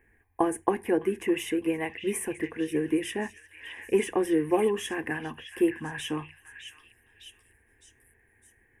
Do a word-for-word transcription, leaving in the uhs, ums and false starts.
az Atya dicsőségének visszatükröződése és az ő valóságának képmása.